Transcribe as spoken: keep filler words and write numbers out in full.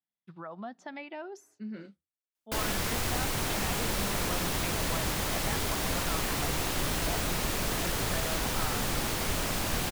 Roma tomatoes mm-hmm. for